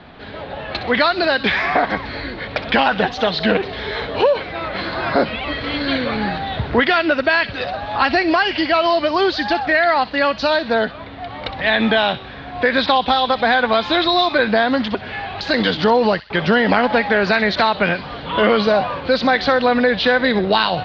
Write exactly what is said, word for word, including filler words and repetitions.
We got into that. God, that stuff's good. We got into the back. I think Mikey got a little bit loose. He took the air off the outside there. And uh, they just all piled up ahead of us. There's a little bit of damage, but this thing just drove like a dream. I don't think there's any stopping it. It was uh, this Mike's Hard Lemonade Chevy. Wow.